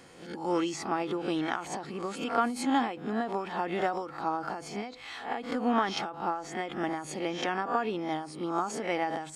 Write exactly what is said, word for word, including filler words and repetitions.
որից մայրուղին Արցախի ոստիկանությունը հայտնում է, որ հարյուրավոր քաղաքացիներ, այդ թվում անչափահասներ մնացել են ճանապարհին, նրանց մի մասը վերադարձել